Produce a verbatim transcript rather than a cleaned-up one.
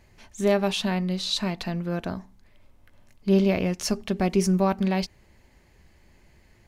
sehr wahrscheinlich scheitern würde. Leliael zuckte bei diesen Worten leicht.